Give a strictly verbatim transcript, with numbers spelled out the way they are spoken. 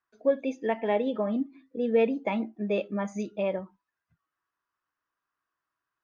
aŭskultis la klarigojn liveritajn de Maziero.